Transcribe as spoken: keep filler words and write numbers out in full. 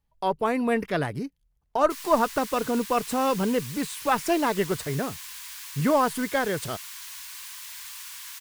अपोइन्टमेन्टका लागि अर्को हप्ता पर्खनुपर्छ भन्ने विश्वासै लागेको छैन। यो अस्वीकार्य छ।